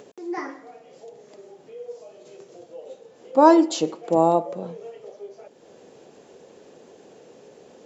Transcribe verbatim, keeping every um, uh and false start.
пальчик папа